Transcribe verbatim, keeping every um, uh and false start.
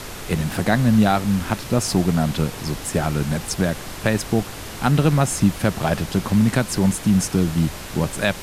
In den vergangenen Jahren hatte das sogenannte soziale Netzwerk Facebook andere massiv verbreitete Kommunikationsdienste wie WhatsApp,